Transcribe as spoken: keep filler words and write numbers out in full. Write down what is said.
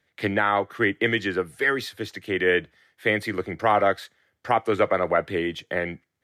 can now create images of very sophisticated, fancy-looking products, prop those up on a web page, and